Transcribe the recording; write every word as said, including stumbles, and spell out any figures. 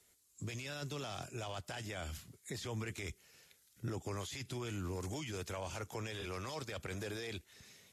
venía dando la, la batalla, ese hombre que lo conocí, tuve el orgullo de trabajar con él, el honor de aprender de él,